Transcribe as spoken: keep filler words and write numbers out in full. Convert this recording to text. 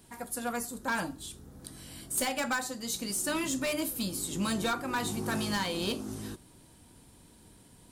Você já vai surtar antes. Segue abaixo a descrição e os benefícios. Mandioca mais vitamina E.